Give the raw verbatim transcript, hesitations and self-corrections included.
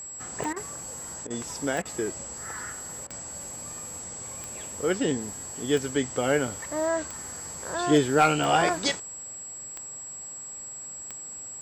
Huh? He smashed it. Look at him. He gets a big boner. Uh, uh, she goes running away. Uh, Get